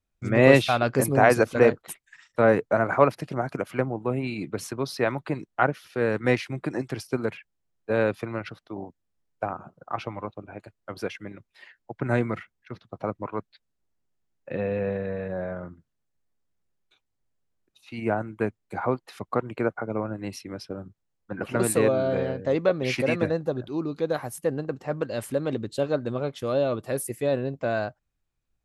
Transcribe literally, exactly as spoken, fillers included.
نخش على ماشي، قسم انت عايز افلام. المسلسلات. طيب انا بحاول افتكر معاك الافلام والله، بس بص يعني ممكن عارف، آه، ماشي ممكن انترستيلر. ده فيلم انا شفته بتاع عشر مرات ولا حاجه، ما بزهقش منه. اوبنهايمر شفته بتاع ثلاث مرات. آه في عندك، حاول تفكرني كده بحاجه لو انا ناسي مثلا، من الافلام بص، اللي هي هو ال- تقريبا من الكلام اللي الشديده. انت بتقوله كده حسيت ان انت بتحب الافلام اللي بتشغل دماغك شويه وبتحس فيها ان انت